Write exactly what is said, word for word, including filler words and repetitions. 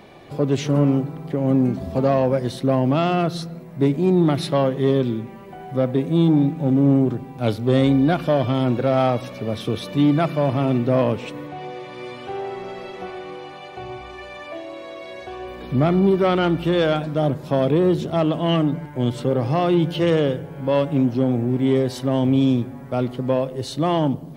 خودشون که اون خدا و اسلام است به این مسائل و به این امور از بین نخواهند رفت و سستی نخواهند داشت. من میدانم که در خارج الان عنصرهایی که با این جمهوری اسلامی بلکه با اسلام